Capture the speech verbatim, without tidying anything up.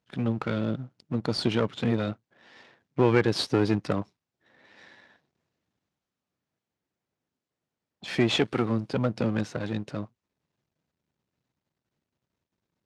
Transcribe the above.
que nunca, nunca surgiu a oportunidade. Vou ver esses dois então. Fixe a pergunta, mantém uma mensagem então.